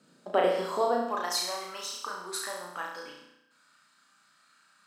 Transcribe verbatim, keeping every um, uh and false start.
Pareja joven por la Ciudad de México en busca de un parto digno.